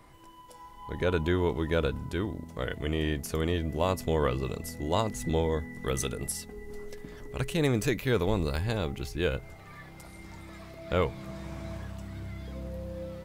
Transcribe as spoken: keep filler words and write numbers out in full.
We gotta do what we gotta do. Alright, we need, so we need lots more residents. Lots more residents. But I can't even take care of the ones I have just yet. Oh.